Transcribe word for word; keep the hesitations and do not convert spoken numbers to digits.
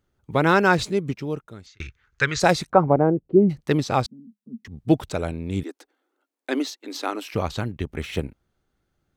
ونان آسہِ نہٕ بِچور کٲنٛسے تٔمِس آسہِ کانٛہہ ونان کینٛہہ تٔمِس آسان بُکھ ژلان نیٖرِتھ أمِس انسانس چھُ آسان ڈپریشن